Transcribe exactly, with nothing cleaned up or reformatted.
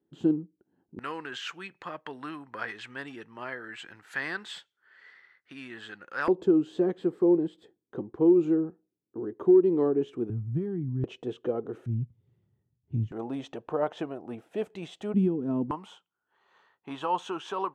known as Sweet Papa Lou by his many admirers and fans. He is an alto saxophonist, composer, a recording artist with a very rich discography. He's released approximately fifty studio albums. He's also celebrated